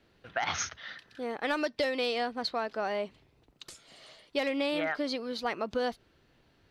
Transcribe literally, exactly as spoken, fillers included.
the best. Yeah, and I'm a donator. That's why I got a yellow name because yeah. it was like my birth.